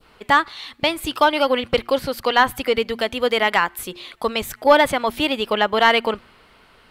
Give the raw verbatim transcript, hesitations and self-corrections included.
ben si coniuga con il percorso scolastico ed educativo dei ragazzi. Come scuola siamo fieri di collaborare con